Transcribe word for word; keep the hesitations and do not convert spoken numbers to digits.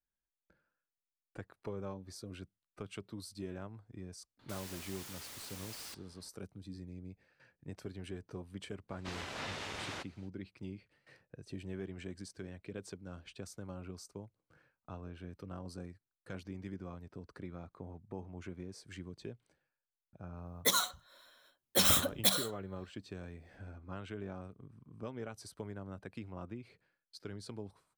Tak povedal by som, že to, čo tu zdieľam, je naozaj životná skúsenosť zo stretnutí s inými. Netvrdím, že je to vyčerpanie všetkých múdrych kníh. Tiež neverím, že existuje nejaký recept na šťastné manželstvo, ale že je to naozaj, každý individuálne to odkrýva, ako ho Boh môže viesť v živote. A inšpirovali ma určite aj manželia. Veľmi rád si spomínam na takých mladých, s ktorými som bol v